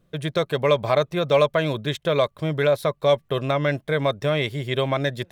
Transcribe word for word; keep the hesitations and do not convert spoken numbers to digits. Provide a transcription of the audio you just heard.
ଆୟୋଜିତ କେବଳ ଭାରତୀୟ ଦଳ ପାଇଁ ଉଦ୍ଦିଷ୍ଟ ଲକ୍ଷ୍ମୀବିଳାସ କପ୍ ଟୁର୍ଣ୍ଣାମେଣ୍ଟରେ ମଧ୍ୟ ଏହି ହିରୋମାନେ ଜିତିଥିଲେ ।